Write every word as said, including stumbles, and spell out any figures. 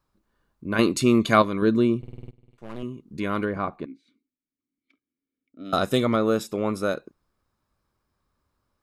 nineteen, Calvin Ridley. twenty, DeAndre Hopkins. Uh, I think on my list, the ones that